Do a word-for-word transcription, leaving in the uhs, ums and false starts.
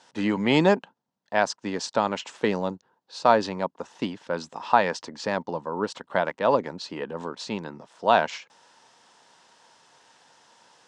"Do you mean it?" asked the astonished Phelan, sizing up the thief as the highest example of aristocratic elegance he had ever seen in the flesh.